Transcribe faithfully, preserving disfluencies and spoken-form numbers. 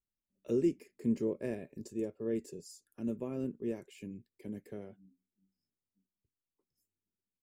A leak can draw air into the apparatus and a violent reaction can occur.